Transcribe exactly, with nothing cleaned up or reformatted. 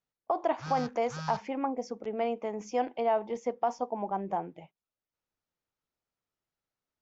Otras fuentes afirman que su primera intención era abrirse paso como cantante.